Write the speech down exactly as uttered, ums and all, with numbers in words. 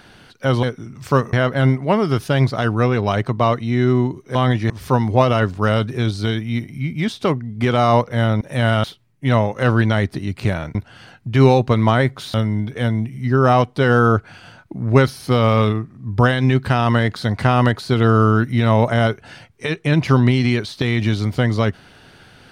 As for have, and one of the things I really like about you, as long as you, from what I've read, is that you, you still get out and, and, you know, every night that you can do open mics, and, and you're out there with uh, brand new comics and comics that are, you know, at intermediate stages and things like